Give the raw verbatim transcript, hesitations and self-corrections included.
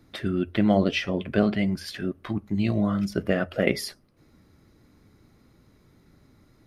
to demolish old buildings, to put new ones at their place.